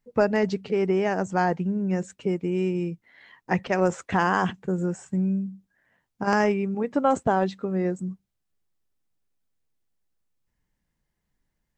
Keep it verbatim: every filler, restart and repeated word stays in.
desculpa, né, de querer as varinhas, querer aquelas cartas, assim. Ai, muito nostálgico mesmo.